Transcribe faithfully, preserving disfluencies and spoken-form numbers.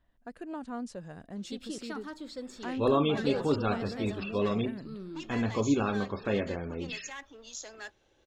I could not answer her, and she proceeded, valamint még hozzátett Jézus valamit, ennek a világnak a fejedelme is.